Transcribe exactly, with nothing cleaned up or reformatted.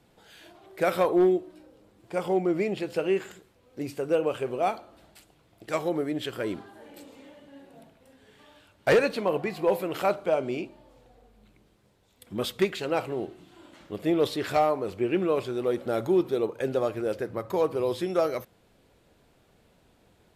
ככה הוא, ככה הוא מבין שצריך להסתדר בחברה, ככה הוא מבין שחיים. הילד שמרביץ באופן חד פעמי, מספיק שאנחנו נותנים לו שיחה, מסבירים לו שזה לא התנהגות, ואין דבר כזה לתת מכות ולא עושים דבר.